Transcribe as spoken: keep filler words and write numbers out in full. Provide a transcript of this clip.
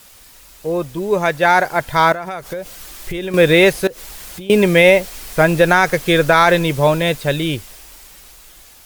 ओ दू हजार अठारहक film race तीनमे संजनाक किरदार निभओने छलीह।